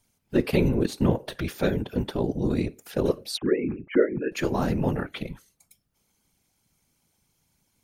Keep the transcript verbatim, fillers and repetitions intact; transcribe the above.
The king was not to be found until Louis-Philippe's reign during the July Monarchy.